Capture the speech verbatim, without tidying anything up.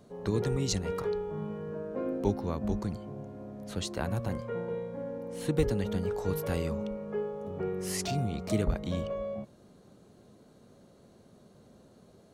どうでもいいじゃないか。僕は僕に、そしてあなたに、すべての人にこう伝えよう。好きに生きればいい。